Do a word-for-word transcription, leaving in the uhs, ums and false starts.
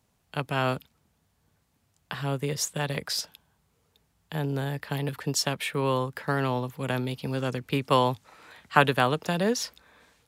about how the aesthetics and the kind of conceptual kernel of what I'm making with other people, how developed that is.